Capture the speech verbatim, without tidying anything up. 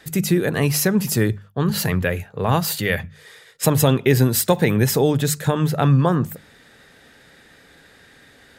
fifty-two and A seventy-two on the same day last year. Samsung isn't stopping. This all just comes a month